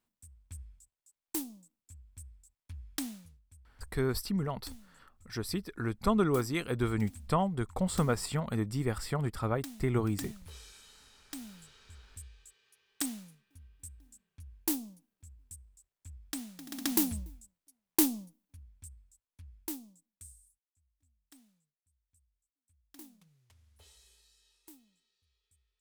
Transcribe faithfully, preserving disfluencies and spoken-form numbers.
Que stimulante. Je cite, « Le temps de loisir est devenu temps de consommation et de diversion du travail taylorisé. »